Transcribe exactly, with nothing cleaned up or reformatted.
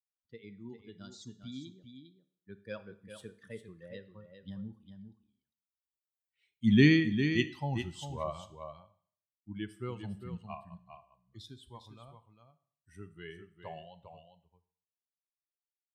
et lourde d'un soupir, le cœur le plus secret aux lèvres vient mourir. Il est d'étranges soirs soir, où les fleurs ont une âme, et ce soir-là, je vais tendre